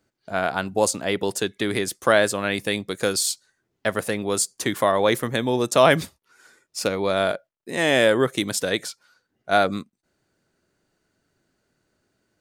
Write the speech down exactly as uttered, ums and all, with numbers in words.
uh, and wasn't able to do his prayers on anything because everything was too far away from him all the time. So, uh, yeah, rookie mistakes. Um,